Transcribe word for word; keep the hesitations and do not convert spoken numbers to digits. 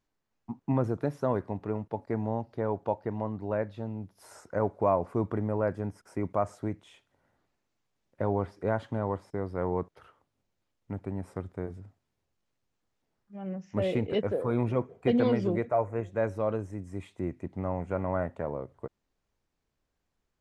Mas atenção, eu comprei um Pokémon que é o Pokémon Legends, é o qual? Foi o primeiro Legends que saiu para a Switch. É o, Arce- eu acho que não é o Arceus, é outro. Não tenho a certeza. Mas não Mas sei. sim, Eu te- foi um jogo que eu tenho o também joguei azul. talvez dez horas e desisti. Tipo, não, já não é aquela coisa.